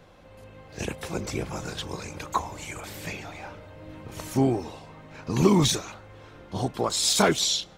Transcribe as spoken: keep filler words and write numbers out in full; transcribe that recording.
There are plenty of others willing to call you a failure, a fool, a loser, a hopeless souse.